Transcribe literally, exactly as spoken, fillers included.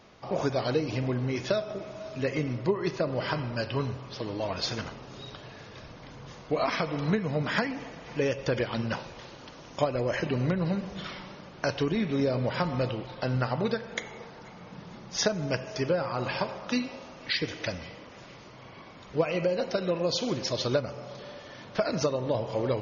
أخذ عليهم الميثاق لئن بعث محمد صلى الله عليه وسلم وأحد منهم حي ليتبعنه. قال واحد منهم أتريد يا محمد أن نعبدك؟ سمى اتباع الحق شركا وعبادة للرسول صلى الله عليه وسلم. فأنزل الله قوله